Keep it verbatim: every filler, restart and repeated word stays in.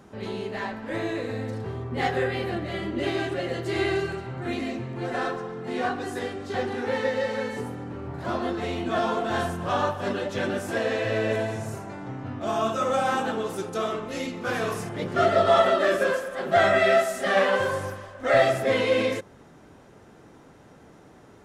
Be that rude, never even been nude with a dude. Breathing without the opposite gender is commonly known as parthenogenesis. Other animals that don't need males include a lot of lizards and various snails. Praise be